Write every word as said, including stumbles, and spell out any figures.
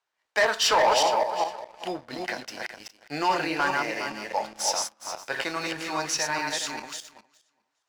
Perciò pubblicati, non rimanere in bozza, perché non influenzerai nessuno.